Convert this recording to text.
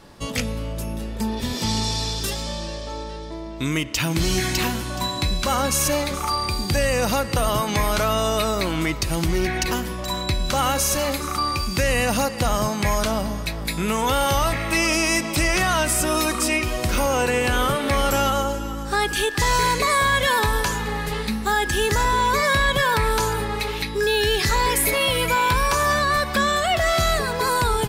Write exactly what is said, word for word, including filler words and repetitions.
मीठा मीठा बासे देह तमर मीठा मीठा बासे देह तमर नुआ अतिथि आसुची घरे आमर अधि तमर अधि मोर निहासिबा कड़ा मोर